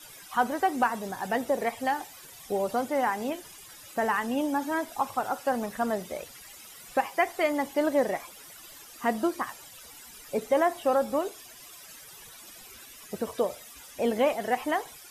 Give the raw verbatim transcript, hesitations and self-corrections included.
حضرتك بعد ما قبلت الرحله ووصلت للعميل، فالعميل مثلا اتاخر اكتر من خمس دقايق، فاحتجت انك تلغي الرحله، هتدوس على الثلاث شرط دول وتختار الغاء الرحله